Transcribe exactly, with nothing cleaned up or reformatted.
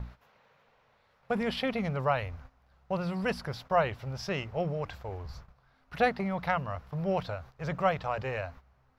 Whether you're shooting in the rain, or there's a risk of spray from the sea or waterfalls, protecting your camera from water is a great idea.